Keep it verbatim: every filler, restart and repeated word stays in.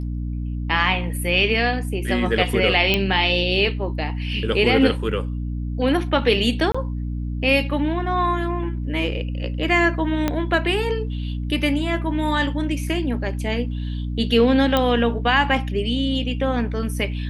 Ah, ¿en serio? Sí, Sí, somos te lo casi de la juro, misma época. te lo juro, te lo Eran juro. unos papelitos, eh, como uno, un- eh, era como un papel que tenía como algún diseño, ¿cachai? Y que uno lo, lo ocupaba para escribir y todo. Entonces,